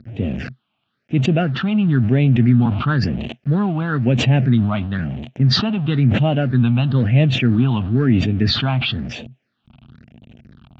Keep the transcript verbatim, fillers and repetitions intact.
It's about training your brain to be more present, more aware of what's happening right now, instead of getting caught up in the mental hamster wheel of worries and distractions.